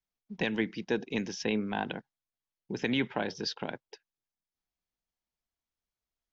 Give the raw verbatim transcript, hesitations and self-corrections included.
then repeated in the same manner, with a new price described.